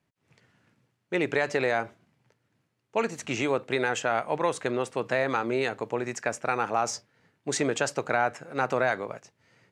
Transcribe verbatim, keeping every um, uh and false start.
Milí priatelia, politický život prináša obrovské množstvo tém a my, ako politická strana Hlas, musíme častokrát na to reagovať.